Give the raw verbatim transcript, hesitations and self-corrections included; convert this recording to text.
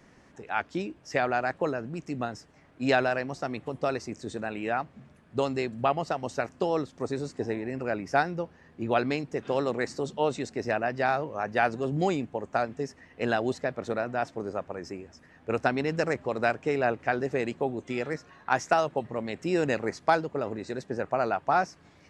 Aquí se hablará con las víctimas y hablaremos también con toda la institucionalidad, donde vamos a mostrar todos los procesos que se vienen realizando, igualmente todos los restos óseos que se han hallado, hallazgos muy importantes en la búsqueda de personas dadas por desaparecidas. Pero también es de recordar que el alcalde Federico Gutiérrez ha estado comprometido en el respaldo con la Jurisdicción Especial para la Paz